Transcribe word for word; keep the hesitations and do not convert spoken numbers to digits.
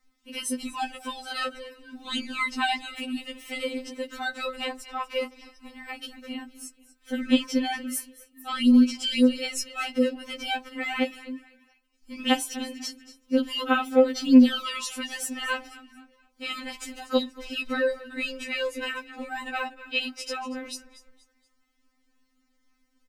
It isn't wonderful that at one more time you can even fit it into the cargo pants pocket in your hiking pants. For maintenance, all you need to do is wipe it with a damp rag. Investment, you'll pay about fourteen dollars for this map, and a typical paper Green Trails map will run about eight dollars.